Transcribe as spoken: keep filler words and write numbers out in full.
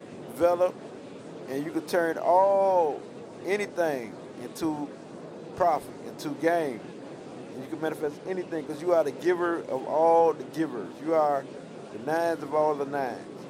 develop, and you can turn all, anything into profit, into gain. And you can manifest anything because you are the giver of all the givers. You are the nines of all the nines.